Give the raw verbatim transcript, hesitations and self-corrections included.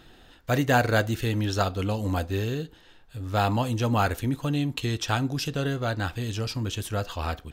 ولی در ردیف میرزا عبدالله اومده و ما اینجا معرفی میکنیم که چند گوشه داره و نحوه اجراشون به چه صورت خواهد بود.